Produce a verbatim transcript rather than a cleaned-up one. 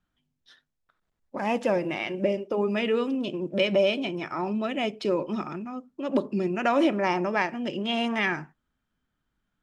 Quá trời nạn, bên tôi mấy đứa nhị- bé bé nhỏ nhỏ mới ra trường họ nó nó bực mình, nó đâu thèm làm đâu bà, nó nghỉ ngang à.